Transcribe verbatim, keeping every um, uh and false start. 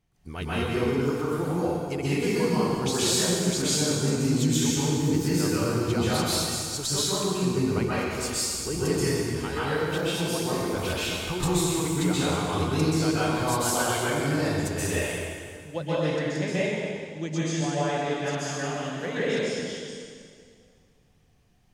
Might be able to perform in a given month or seventy percent of things you don't visit other jobs. So start looking in the right places. LinkedIn, hire a professional like professional. Post your job on LinkedIn dot com slash recommend today. What they do take, which is why they bounce around on radio stations.